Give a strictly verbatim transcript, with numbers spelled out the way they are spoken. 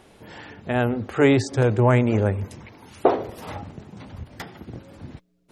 and priest uh, Dwayne Ely.